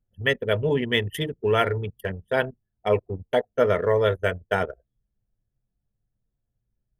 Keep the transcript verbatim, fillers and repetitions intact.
Transmetre moviment circular mitjançant el contacte de rodes dentades.